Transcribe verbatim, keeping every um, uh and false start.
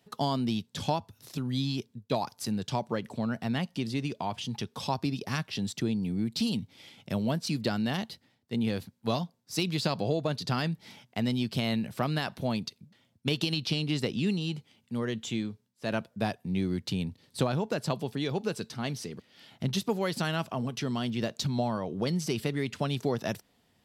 on the top three dots in the top right corner, and that gives you the option to copy the actions to a new routine. And once you've done that, then you have, well, saved yourself a whole bunch of time, and then you can, from that point, make any changes that you need in order to set up that new routine. So I hope that's helpful for you. I hope that's a time saver. And just before I sign off, I want to remind you that tomorrow, Wednesday, February twenty-fourth at